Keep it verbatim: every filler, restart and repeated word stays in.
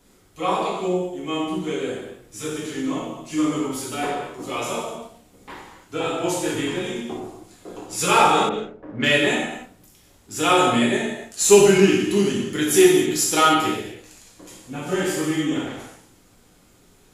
Prav tako imam tukaj zateklino, ki vam jo bom sedaj pokazal, da boste vedeli, zraven mene, zraven mene so bili tudi predsednik stranke Naprej Slovenija